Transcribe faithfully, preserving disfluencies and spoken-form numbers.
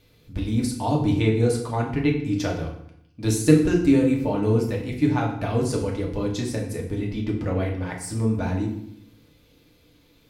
Beliefs or behaviors contradict each other. This simple theory follows that if you have doubts about your purchase and its ability to provide maximum value,